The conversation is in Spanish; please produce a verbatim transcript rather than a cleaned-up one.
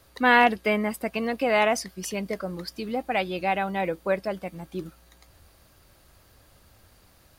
Maarten hasta que no quedara suficiente combustible para llegar a un aeropuerto alternativo.